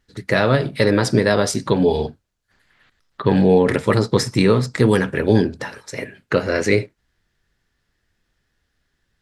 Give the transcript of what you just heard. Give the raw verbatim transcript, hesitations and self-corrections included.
explicaba y además me daba así como, como refuerzos positivos. Qué buena pregunta, no sé, cosas así.